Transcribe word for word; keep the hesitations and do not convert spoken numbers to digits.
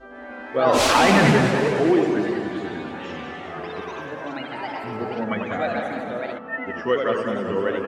Well, I have always been interested in before my time. Detroit wrestling was already